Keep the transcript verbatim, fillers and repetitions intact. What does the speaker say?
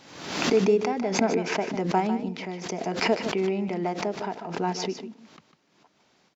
The data does not reflect the buying interest that occurred during the latter part of last week.